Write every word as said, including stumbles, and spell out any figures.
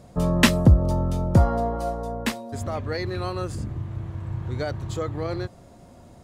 It stopped raining on us. We got the truck running.